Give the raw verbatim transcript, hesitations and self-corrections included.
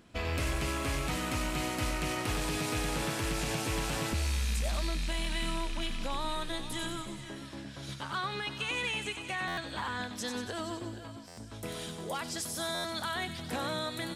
Tell me, baby, what we gonna do? I'll make it easy, got a lot to lose. Watch the sunlight coming